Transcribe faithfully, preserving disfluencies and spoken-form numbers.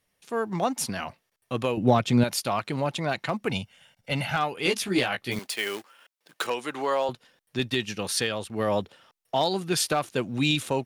for months now about watching that stock and watching that company and how it's reacting to the COVID world, the digital sales world, all of the stuff that we focus